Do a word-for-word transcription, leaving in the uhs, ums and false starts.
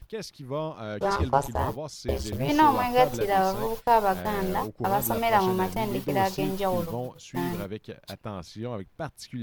Qu'est-ce qui va, euh, qu'est-ce qu'il va avoir ces élus euh, au courant de la prochaine année, des dossiers qui vont suivre avec attention, avec particulièrement